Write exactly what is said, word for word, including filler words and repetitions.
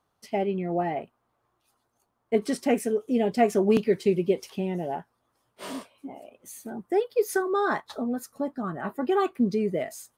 heading your way. It just takes a, you know, it takes a week or two to get to Canada. Okay, so thank you so much. Oh, let's click on it. I forget I can do this.